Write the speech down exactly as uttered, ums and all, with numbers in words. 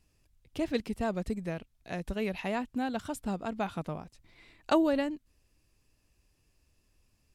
كيف الكتابة تقدر تغير حياتنا؟ لخصتها بأربع خطوات. أولا